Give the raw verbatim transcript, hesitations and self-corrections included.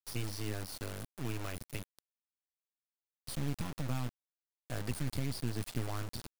as easy as uh, we might think. So we talked about uh, different cases if you want